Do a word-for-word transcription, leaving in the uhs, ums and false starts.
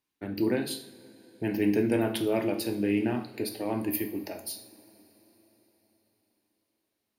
aventures mentre intenten ajudar la gent veïna que es troba amb dificultats.